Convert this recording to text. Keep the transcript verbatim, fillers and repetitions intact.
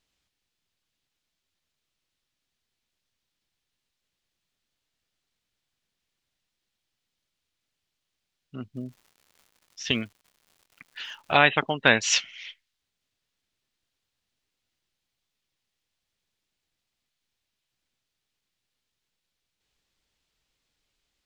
Uhum. Sim. Ah, isso acontece.